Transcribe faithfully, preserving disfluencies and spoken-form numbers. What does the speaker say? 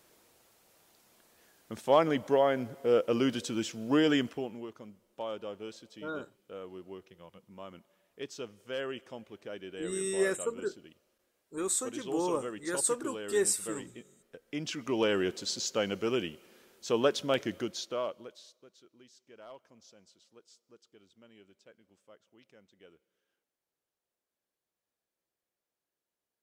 And finally, Brian uh, alluded to this really important work on biodiversity ah. that uh, we're working on at the moment. It's a very complicated area of biodiversity. Eu sou de boa. E é sobre o que esse filme? Integral area to sustainability. So let's make a good start. Let's let's at least get our consensus. Let's let's get as many of the technical facts we can together.